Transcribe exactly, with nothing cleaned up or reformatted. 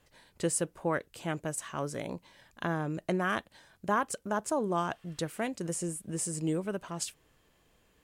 to support campus housing. Um, and that that's that's a lot different. This is this is new over the past